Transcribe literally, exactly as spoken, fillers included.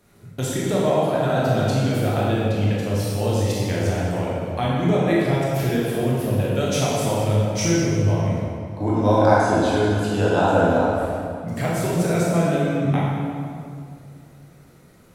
Es gibt aber auch eine Alternative für alle, die etwas vorsichtiger sein wollen. Einen Überblick hat Philipp Frohn von der Wirtschaftswoche. Schönen guten Morgen. Guten Morgen, Axel. Schön, dass ich hier da sein darf. Kannst du uns erstmal einen